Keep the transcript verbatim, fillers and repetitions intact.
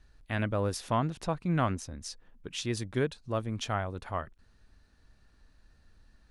Annabelle is fond of talking nonsense, but she is a good, loving child at heart.